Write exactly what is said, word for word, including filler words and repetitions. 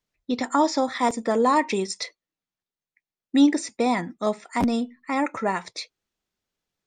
It also has the largest wingspan of any aircraft.